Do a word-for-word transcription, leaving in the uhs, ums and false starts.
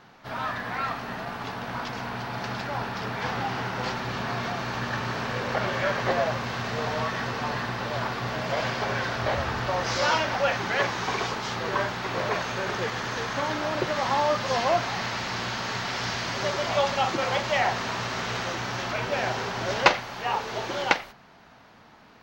Right there. Right there. Yeah, open it up.